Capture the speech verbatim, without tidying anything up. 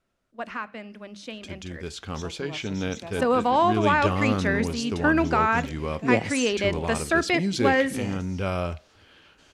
what happened when shame to entered. To do this conversation that, that So of all really the wild Don creatures, the eternal God had yes. created, the serpent was... And, uh,